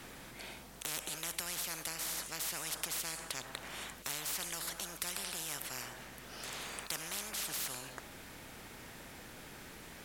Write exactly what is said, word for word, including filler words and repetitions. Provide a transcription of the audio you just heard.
Erinnert euch an das, was er euch gesagt hat, als er noch in Galiläa war. Der Menschensohn